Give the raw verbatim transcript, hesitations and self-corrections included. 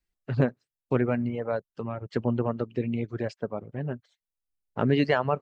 পরিবার নিয়ে বা তোমার হচ্ছে বন্ধু বান্ধবদের নিয়ে ঘুরে আসতে পারো, তাই না? আমি যদি আমার